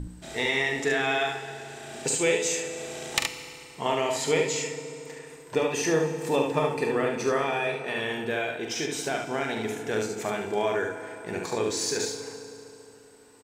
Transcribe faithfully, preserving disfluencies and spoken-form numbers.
and uh, a switch, on-off switch. Though the SureFlow pump can run dry, and uh, it should stop running if it doesn't find water in a closed system.